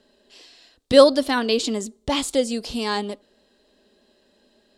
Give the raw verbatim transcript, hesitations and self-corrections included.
Build the foundation as best as you can.